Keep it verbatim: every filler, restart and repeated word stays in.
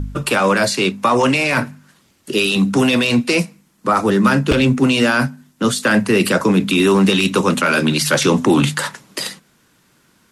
que ahora se pavonea eh, impunemente bajo el manto de la impunidad, no obstante de que ha cometido un delito contra la administración pública.